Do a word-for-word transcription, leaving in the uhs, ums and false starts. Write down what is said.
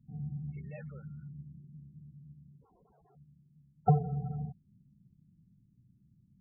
eleven.